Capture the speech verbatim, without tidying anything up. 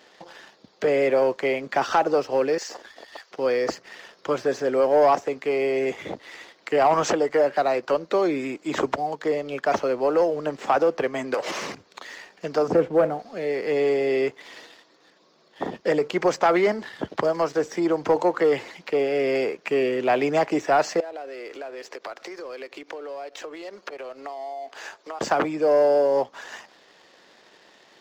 pero que encajar dos goles, pues, pues desde luego hacen que, que a uno se le quede cara de tonto y, y supongo que en el caso de Bolo un enfado tremendo. Entonces, bueno, eh, eh, el equipo está bien, podemos decir un poco que, que, que la línea quizás sea la de, la de este partido. El equipo lo ha hecho bien, pero no, no ha sabido